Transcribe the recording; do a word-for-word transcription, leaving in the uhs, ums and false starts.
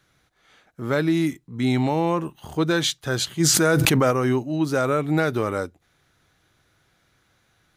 ولی بیمار خودش تشخیص داد که برای او ضرر ندارد.